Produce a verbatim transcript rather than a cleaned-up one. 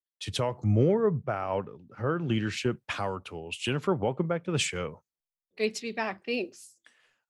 to talk more about her leadership power tools. Jennifer, welcome back to the show. Great to be back. Thanks.